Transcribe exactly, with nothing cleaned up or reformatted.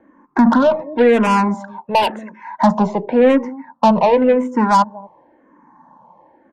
The group realize Matt has disappeared when aliens surround